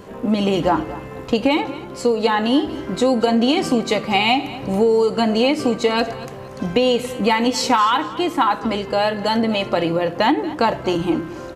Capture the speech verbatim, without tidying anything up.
मिलेगा। ठीक है, सो यानी जो गंधीय सूचक हैं वो गंधीय सूचक बेस यानी क्षार के साथ मिलकर गंध में परिवर्तन करते हैं।